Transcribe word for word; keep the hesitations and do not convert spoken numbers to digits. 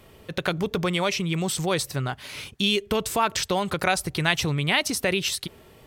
это как будто бы не очень ему свойственно. И тот факт, что он как раз-таки начал менять исторически